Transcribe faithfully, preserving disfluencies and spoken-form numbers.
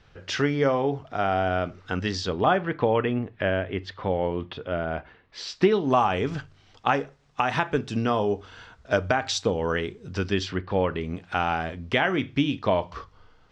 trio, uh, and this is a live recording. Uh, it's called uh, Still Live. I, I happen to know a backstory to this recording. Uh, Gary Peacock